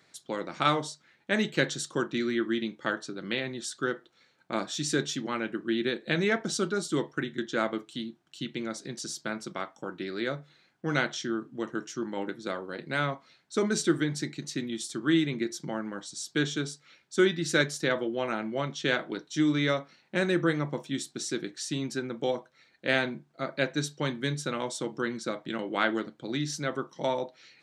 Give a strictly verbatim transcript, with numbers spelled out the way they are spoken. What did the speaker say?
explore the house, and he catches Cordelia reading parts of the manuscript. Uh, she said she wanted to read it, and the episode does do a pretty good job of keep, keeping us in suspense about Cordelia. We're not sure what her true motives are right now. So Mister Vincent continues to read and gets more and more suspicious. So he decides to have a one-on-one chat with Julia, and they bring up a few specific scenes in the book. And uh, at this point, Vincent also brings up, you know, why were the police never called?